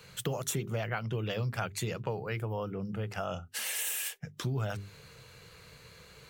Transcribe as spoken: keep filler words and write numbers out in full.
stort set hver gang, du laver en karakterbog, ikke? Og hvor Lundbæk har puha